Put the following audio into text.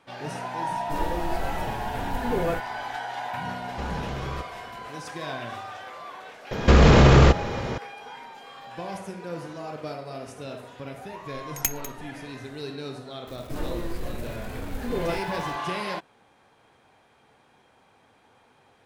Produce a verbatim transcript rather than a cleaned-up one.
This, this, this guy. Boston knows a lot about a lot of stuff, but I think that this is one of the few cities that really knows a lot about clothes. And uh, Dave has a damn